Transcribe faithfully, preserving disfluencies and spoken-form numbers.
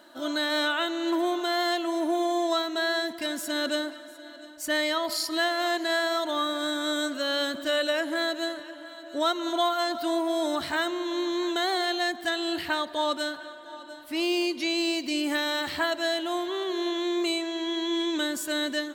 أغنى عنه ماله وما كسب سيصلى نارا ذات لهب وامرأته حمالة الحطب في جيدها حبل من مسد